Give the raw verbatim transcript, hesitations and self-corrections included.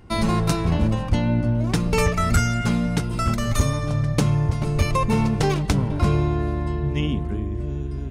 นี่หรือ